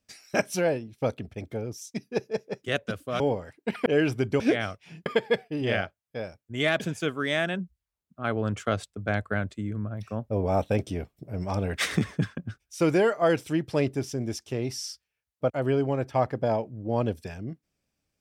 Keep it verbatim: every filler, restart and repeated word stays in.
That's right, you fucking pinkos. Get the fuck door. There's the door. Out. yeah, yeah, yeah. In the absence of Rhiannon, I will entrust the background to you, Michael. Oh, wow. Thank you. I'm honored. So there are three plaintiffs in this case, but I really want to talk about one of them.